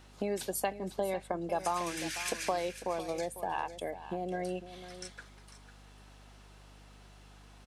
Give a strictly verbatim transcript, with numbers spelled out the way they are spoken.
He was the second player from Gabon to play for Larissa after Henry